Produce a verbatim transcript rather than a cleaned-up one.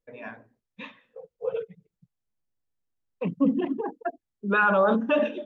يعني لا انا ولا